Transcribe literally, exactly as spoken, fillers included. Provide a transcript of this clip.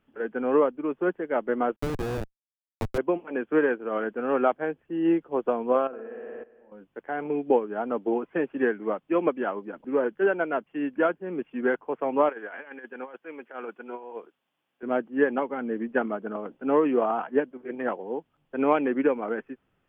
ကျွန်တော်တို့ကသူတို့ဆွဲချက်ကဘယ်မှာဘယ်ပုံမှန်နေဆွဲတယ်ဆိုတော့လေကျွန်တော်တို့လာဖန်စီခေါ်ဆောင်သွားတယ်စကိုင်းမှုပေါ့ဗျာနော်ဘိုးအဆင့်ရှိတဲ့လူကပြောမပြဘူးဗျသူကကြကြနနဖြေကြားချင်းမရှိပဲခေါ်ဆောင်သွားတယ်ဗျအဲ့ဒါနဲ့ကျွန်တော်အစိတ်မချလို့ကျွန်တော်ဒီမှာကြီးရဲ့နောက်ကနေပြီးကြမှာကျွန်တော်ကျွန်တော်တို့ရွာရက်သူလေးနှစ်ယောက်ကိုကျွန်တော်ကနေပြီးတော့မှာပဲ